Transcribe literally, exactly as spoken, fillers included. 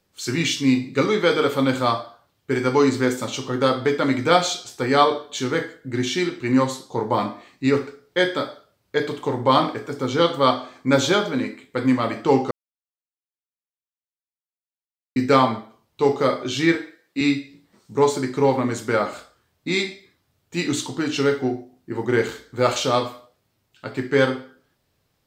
Всевышний, галуй веда лефанеха, перед тобой известно, что когда Бет-Амикдаш стоял, человек грешил, принес корбан. И вот это, этот корбан, эта жертва, на жертвенник поднимали только и дам, только жир и бросили кровь на мизбеах. И ты искупил человеку его грех. Вахшав, а теперь